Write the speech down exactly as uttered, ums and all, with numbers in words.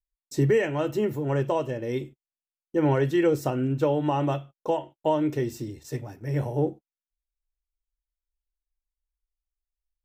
慈悲人我嘅天父，我哋多謝你，因為我哋知道神造萬物各按其時成為美好。